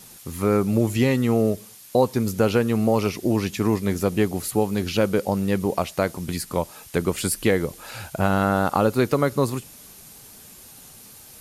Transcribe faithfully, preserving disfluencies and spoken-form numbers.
w mówieniu o tym zdarzeniu możesz użyć różnych zabiegów słownych, żeby on nie był aż tak blisko tego wszystkiego. Ale tutaj Tomek, no zwróć